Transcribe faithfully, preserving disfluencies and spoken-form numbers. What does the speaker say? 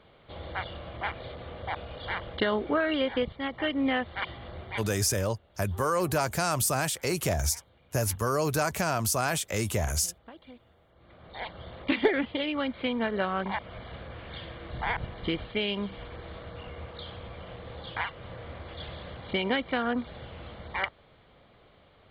Don't worry if it's not good enough. Day sale at burrow.com slash ACAST. That's burrow.com slash ACAST. Anyone sing along? Just sing. Sing a song.